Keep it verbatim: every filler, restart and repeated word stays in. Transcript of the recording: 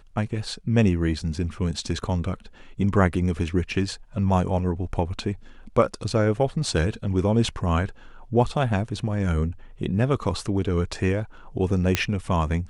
I guess many reasons influenced his conduct in bragging of his riches and my honourable poverty, but, as I have often said, and with honest pride, what I have is my own. It never cost the widow a tear, or the nation a farthing,